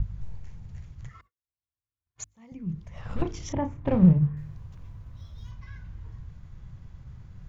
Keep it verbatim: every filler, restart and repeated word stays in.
салют хочешь растрою